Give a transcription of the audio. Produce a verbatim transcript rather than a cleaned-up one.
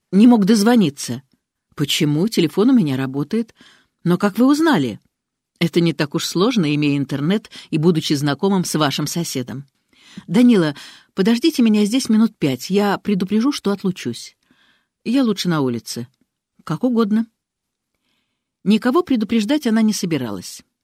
не мог дозвониться». «Почему? Телефон у меня работает. Но как вы узнали?» «Это не так уж сложно, имея интернет и будучи знакомым с вашим соседом». «Данила, подождите меня здесь минут пять. Я предупрежу, что отлучусь». «Я лучше на улице». «Как угодно». Никого предупреждать она не собиралась.